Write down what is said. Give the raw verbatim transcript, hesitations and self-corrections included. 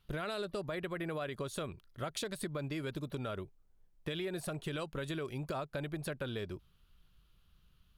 ప్రాణాలతో బయటపడిన వారి కోసం రక్షక సిబ్బంది వెతుకుతున్నారు. తెలియని సంఖ్యలో ప్రజలు ఇంకా కనిపించటల్లేదు.